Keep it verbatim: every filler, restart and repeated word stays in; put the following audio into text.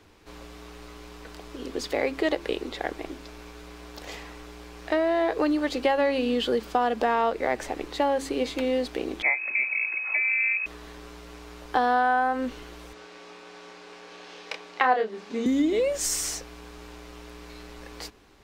He was very good at being charming. Uh, when you were together, you usually fought about your ex having jealousy issues, being a jerk. Um, out of these,